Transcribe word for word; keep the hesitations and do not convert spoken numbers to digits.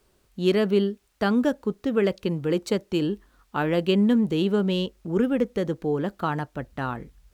இரவில் தங்கக் குத்துவிளக்கின் வெளிச்சத்தில் அழகென்னும் தெய்வமே உருவெடுத்தது போலக் காணப்பட்டாள்.